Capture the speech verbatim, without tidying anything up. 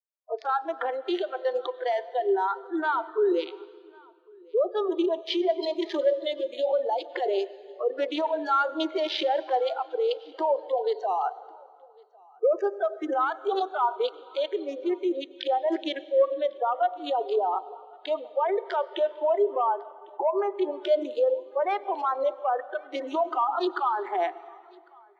और साथ में घंटी के बटन को प्रेस करना ना भूलें। दोस्तों वीडियो अच्छी लगने की सूरत में वीडियो को लाइक करें और वीडियो को लाजमी से शेयर करें अपने दोस्तों के साथ। दोस्तों तफसीलात के मुताबिक एक निजी टीवी चैनल की रिपोर्ट में दावा किया गया कि वर्ल्ड कप के फौरी बाद कौमी टीम के लिए बड़े पैमाने पर तब्दीलियों का इम्कान है।